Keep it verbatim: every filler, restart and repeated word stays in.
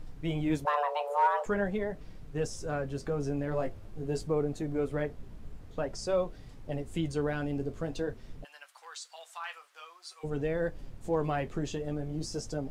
being used by my big printer here. This uh, just goes in there like this Bowden tube goes right like so, and it feeds around into the printer. And then of course all five of those over there for my Prusa M M U system